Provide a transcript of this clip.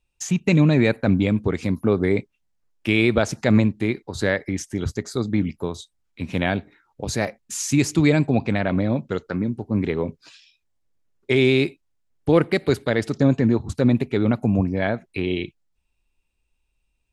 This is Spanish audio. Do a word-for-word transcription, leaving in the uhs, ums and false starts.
Sí tenía una idea también, por ejemplo, de que básicamente, o sea, este, los textos bíblicos en general, o sea, sí estuvieran como que en arameo, pero también un poco en griego, eh, porque pues para esto tengo entendido justamente que había una comunidad eh,